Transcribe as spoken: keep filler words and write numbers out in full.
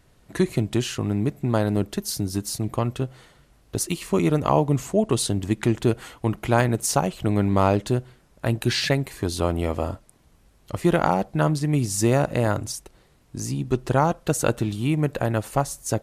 Küchentisch und inmitten meiner Notizen sitzen konnte, dass ich vor ihren Augen Fotos entwickelte und kleine Zeichnungen malte, ein Geschenk für Sonja war. Auf ihre Art nahm sie mich sehr ernst. Sie betrat das Atelier mit einer fast